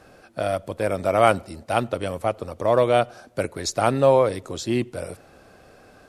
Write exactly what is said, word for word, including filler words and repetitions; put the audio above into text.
eh, poter andare avanti. Intanto abbiamo fatto una proroga per quest'anno e così per